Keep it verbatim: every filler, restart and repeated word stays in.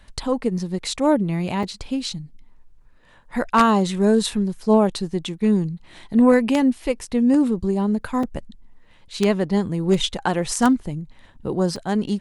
tokens of extraordinary agitation. Her eyes rose from the floor to the dragoon, and were again fixed immovably on the carpet. She evidently wished to utter something, but was unequal